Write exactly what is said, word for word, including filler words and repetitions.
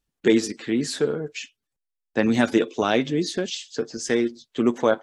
basic research. Then we have the applied research, so to say, to look for